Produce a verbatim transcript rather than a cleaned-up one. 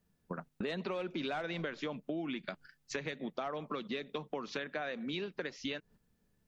Dentro del pilar de inversión pública se ejecutaron proyectos por cerca de mil trescientos